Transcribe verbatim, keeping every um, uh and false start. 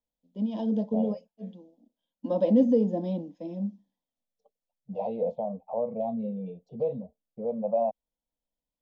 الدنيا اخده كل اه واحد وما بقيناش زي زمان، فاهم؟ دي حقيقة فعلا، الحوار يعني كبرنا كبرنا بقى.